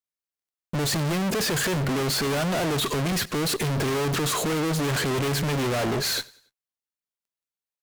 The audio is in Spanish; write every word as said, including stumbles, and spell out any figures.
Los siguientes ejemplos se dan a los obispos entre otros juegos de ajedrez medievales.